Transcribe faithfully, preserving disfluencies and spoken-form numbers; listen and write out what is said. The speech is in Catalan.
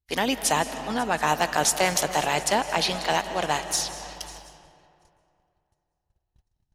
finalitzat una vegada que els trens d'aterratge hagin quedat guardats.